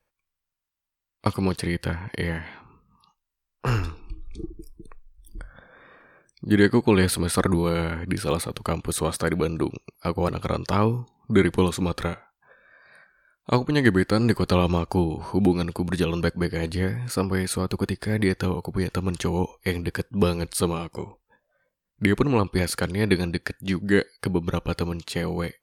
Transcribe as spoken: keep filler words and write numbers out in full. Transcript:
Aku mau cerita, ya. Jadi aku kuliah semester dua di salah satu kampus swasta di Bandung. Aku anak rantau dari Pulau Sumatera. Aku punya gebetan di kota lama aku. Hubunganku berjalan baik-baik aja sampai suatu ketika dia tahu aku punya teman cowok yang deket banget sama aku. Dia pun melampiaskannya dengan deket juga ke beberapa teman cewek